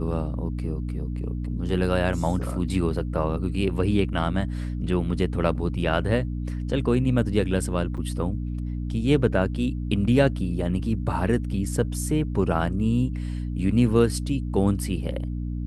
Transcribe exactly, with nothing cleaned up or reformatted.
वाह, okay okay okay okay, मुझे लगा यार इस माउंट बात फूजी हो सकता होगा, क्योंकि ये वही एक नाम है जो मुझे थोड़ा बहुत याद है। चल कोई नहीं, मैं तुझे अगला सवाल पूछता हूँ कि ये बता कि इंडिया की यानी कि भारत की सबसे पुरानी यूनिवर्सिटी कौन सी है।